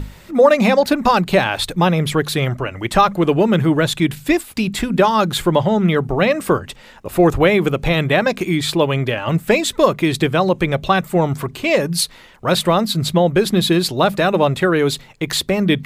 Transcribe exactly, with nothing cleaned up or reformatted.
Morning Hamilton podcast. My name's Rick Zamprin. We talk with a woman who rescued fifty-two dogs from a home near Brantford. The fourth wave of the pandemic is slowing down. Facebook is developing a platform for kids. Restaurants and small businesses left out of Ontario's expanded